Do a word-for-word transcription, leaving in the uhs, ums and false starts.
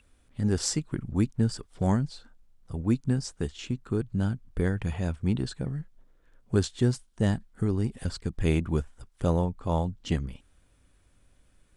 And the secret weakness of Florence, the weakness that she could not bear to have me discover, was just that early escapade with the fellow called Jimmy.